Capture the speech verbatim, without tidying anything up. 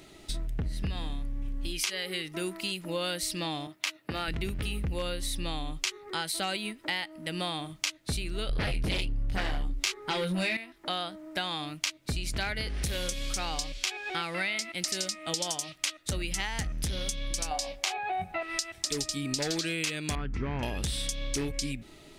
Small. He said his dookie was small. My dookie was small. I saw you at the mall. She looked like Jake Paul. I was wearing a thong. She started to crawl. I ran into a wall, so we had to brawl. Dookie molded in my drawers. Dookie